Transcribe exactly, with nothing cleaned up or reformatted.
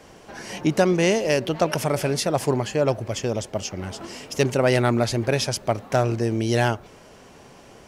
I també eh, tot el que fa referència a la formació i a l'ocupació de les persones. Estem treballant amb les empreses per tal de mirar